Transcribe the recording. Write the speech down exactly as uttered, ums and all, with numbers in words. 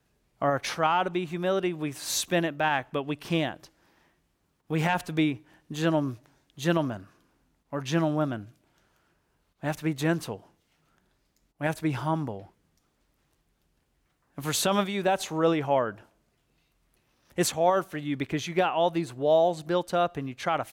or try to be humility, we spin it back, but we can't. We have to be gentle, gentlemen or gentlewomen. We have to be gentle. We have to be humble. And for some of you, that's really hard. It's hard for you because you got all these walls built up and you try to